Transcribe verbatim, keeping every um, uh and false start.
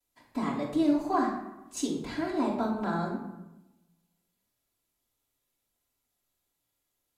打了电话请他来帮忙。